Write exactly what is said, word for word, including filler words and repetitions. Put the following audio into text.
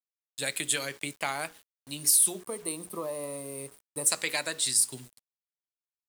Já que o J Y P tá em super dentro é, dessa pegada disco.